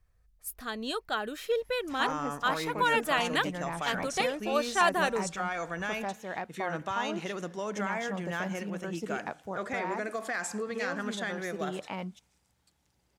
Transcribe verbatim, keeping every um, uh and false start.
স্থানীয় কারুশিল্পের মান আশা করা যায় না এতটাই অসাধারণ। If you're in a bind, hit it with a blow dryer, do not hit it with a heat gun. Okay, we're going to go fast. Moving on. How much time do we have left?